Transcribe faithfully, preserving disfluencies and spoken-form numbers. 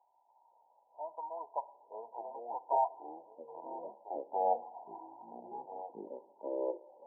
Enkä muista, enkä muista, enkä muista.